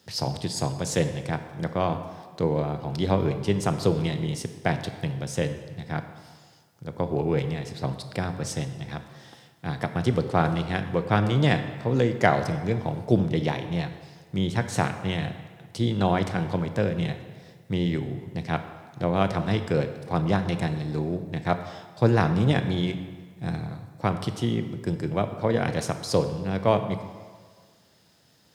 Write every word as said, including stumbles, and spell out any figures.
สองจุดสองเปอร์เซ็นต์ นะครับแล้วก็ตัวของยี่ห้ออื่นเช่น Samsung เนี่ยมี สิบแปดจุดหนึ่งเปอร์เซ็นต์ นะครับแล้วก็หัวเว่ยเนี่ย สิบสองจุดเก้าเปอร์เซ็นต์ นะครับกลับมาที่บทความนี้ฮะบทความนี้เนี่ยเขาเลยกล่าวถึงเรื่องของกลุ่มใหญ่ๆเนี่ยมีทักษะเนี่ยที่น้อยทางคอมพิวเตอร์เนี่ยมีอยู่นะครับแล้วก็ทำให้เกิดความยากในการเรียนรู้นะครับคนเหล่านี้เนี่ยมีความคิดที่กึ่งๆว่าเขาอาจจะสับสนแล้วก็มี